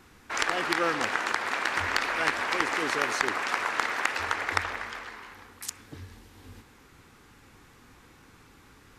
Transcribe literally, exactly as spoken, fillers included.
Thank you very much. Thank you. Please, please have a seat.